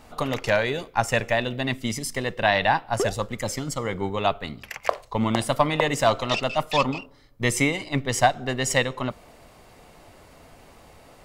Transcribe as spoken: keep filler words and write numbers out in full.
con lo que ha oído acerca de los beneficios que le traerá hacer su aplicación sobre Google App Engine. Como no está familiarizado con la plataforma, decide empezar desde cero con la